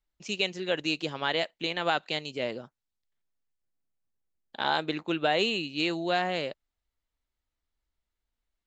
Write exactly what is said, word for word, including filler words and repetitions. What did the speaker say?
सी cancel कर दिए कि हमारे प्लेन अब आपके यहाँ नहीं जाएगा। हाँ बिल्कुल भाई, ये हुआ है।